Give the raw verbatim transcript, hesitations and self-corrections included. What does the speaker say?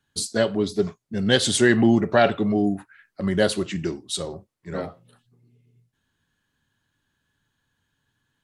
that was the, the necessary move, the practical move. I mean, that's what you do. So, you know. Yeah.